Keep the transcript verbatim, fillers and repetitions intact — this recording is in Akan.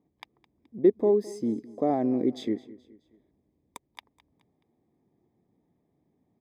Bepɔw si kwaa no ekyir.